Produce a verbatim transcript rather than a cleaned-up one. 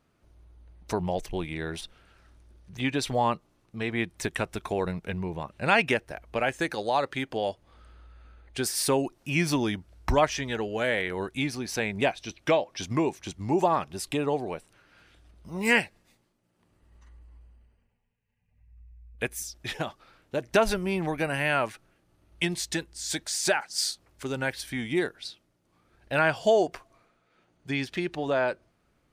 for multiple years. You just want maybe to cut the cord and, and move on. And I get that. But I think a lot of people just so easily brushing it away or easily saying, yes, just go, just move, just move on, just get it over with. Yeah. It's, you know, that doesn't mean we're going to have instant success for the next few years. And I hope these people that